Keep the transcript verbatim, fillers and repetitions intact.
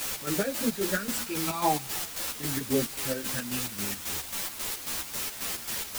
Man weiß nicht so ganz genau den Geburtstermin Jesu.